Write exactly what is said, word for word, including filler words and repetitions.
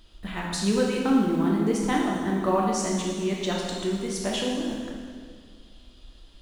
Perhaps you are the only one in this town, and God has sent you here just to do this special work.